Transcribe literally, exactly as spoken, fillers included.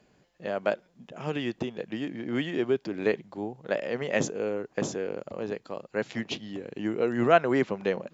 Yeah, but how do you think that do you were you able to let go like I mean as a as a what is that called refugee ah you you run away from them what